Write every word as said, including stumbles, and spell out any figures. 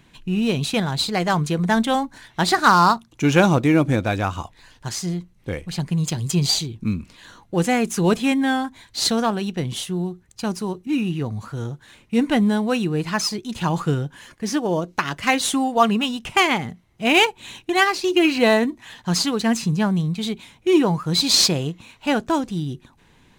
于远炫老师来到我们节目当中。老师好。主持人好，听众朋友大家好。老师，对，我想跟你讲一件事。嗯，我在昨天呢收到了一本书，叫做《郁永河》。原本呢我以为它是一条河，可是我打开书往里面一看，哎，原来他是一个人。老师，我想请教您，就是郁永河是谁？还有到底